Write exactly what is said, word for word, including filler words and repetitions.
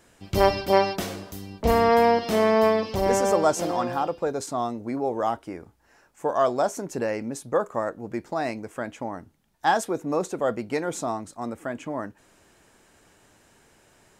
This is a lesson on how to play the song We Will Rock You. For our lesson today, Miss Burkhart will be playing the French horn. As with most of our beginner songs on the French horn,